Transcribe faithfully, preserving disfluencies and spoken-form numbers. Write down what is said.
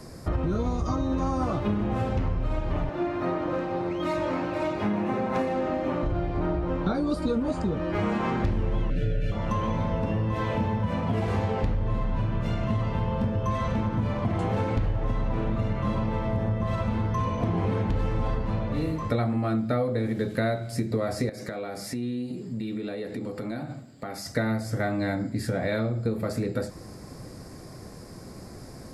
Ya Allah. هاي وصلن وصلن. Telah memantau dari dekat situasi eskalasi di wilayah Timur Tengah pasca serangan Israel ke fasilitas